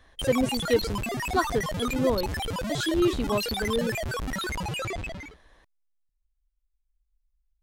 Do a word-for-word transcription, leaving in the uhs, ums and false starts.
said Missus Gibson, fluttered and annoyed, as she usually was with the little